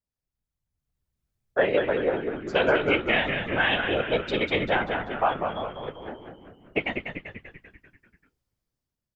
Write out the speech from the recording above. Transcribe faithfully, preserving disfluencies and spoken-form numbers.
चलो ठीक है, मैं लेक्चर के जाता हूँ। ठीक है।